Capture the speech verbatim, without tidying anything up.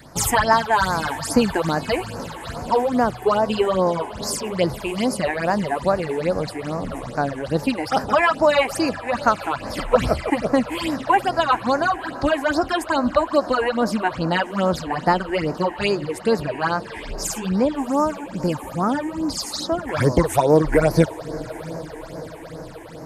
salada sin tomate o un acuario sin delfines. Será grande el acuario, digo yo, porque si no, no caben los delfines. Bueno, pues sí, jaja. Pues toca abajo, ¿no? Pues nosotros tampoco podemos imaginarnos la tarde de COPE, y esto es verdad, sin el humor de Juan Solo. Ay, por favor, gracias.